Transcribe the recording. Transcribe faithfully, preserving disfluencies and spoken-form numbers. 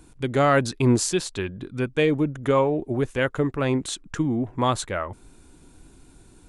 The guards insisted that they would go with their complaints to Moscow.